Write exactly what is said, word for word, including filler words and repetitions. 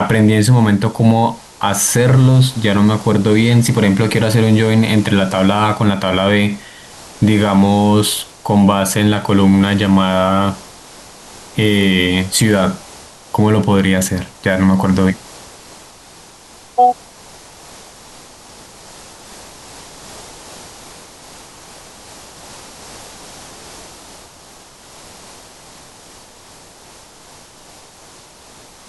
aprendí en su momento cómo hacerlos, ya no me acuerdo bien. Si por ejemplo quiero hacer un join entre la tabla A con la tabla B, digamos con base en la columna llamada eh, ciudad, ¿cómo lo podría hacer? Ya no me acuerdo bien.